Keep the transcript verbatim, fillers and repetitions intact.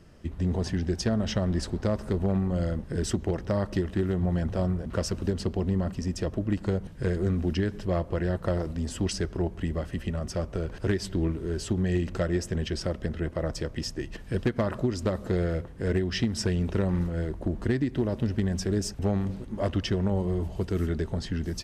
Din Consiliul Județean așa am discutat că vom suporta cheltuielile momentan ca să putem să pornim achiziția publică. În buget va apărea ca din surse proprii va fi finanțată restul sumei care este necesar pentru reparația pistei. Pe parcurs, dacă reușim să intrăm cu creditul, atunci, bineînțeles, vom aduce o nouă hotărâre de Consiliul Județean.